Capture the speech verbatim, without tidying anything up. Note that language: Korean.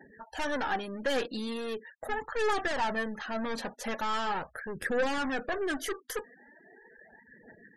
바탕은 아닌데 이 콘클라베라는 단어 자체가 그 교황을 뽑는 슈트